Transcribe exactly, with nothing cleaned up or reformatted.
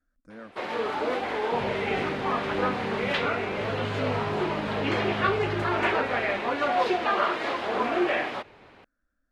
They are